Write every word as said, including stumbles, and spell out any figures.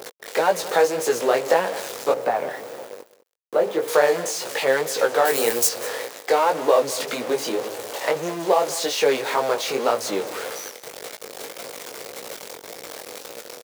God's presence is like that, but better. Like your friends, parents, or guardians, God loves to be with you, and He loves to show you how much He loves you.